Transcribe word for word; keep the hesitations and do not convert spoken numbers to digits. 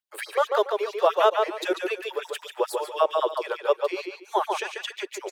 વીમા કંપનીઓ દ્વારા બિનજરૂરી કવચ વસૂલવામાં આવતી રકમથી હું આશ્ચર્યચકિત છું.